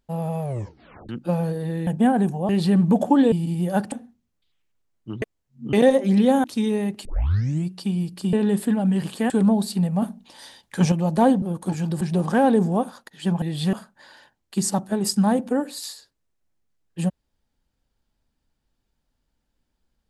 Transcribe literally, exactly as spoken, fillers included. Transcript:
Euh, Mhm. euh, J'aime bien aller voir. Et j'aime beaucoup les acteurs. Mhm. Mhm. Et il y a un qui est, qui, qui, qui est les films américains actuellement au cinéma que je dois d'aille- que je, dev- je devrais aller voir, que j'aimerais j'ai- qui s'appelle Snipers. Je-